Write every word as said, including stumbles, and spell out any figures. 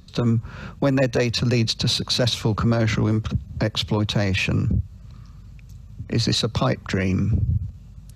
them when their data leads to successful commercial impl- exploitation? Is this a pipe dream?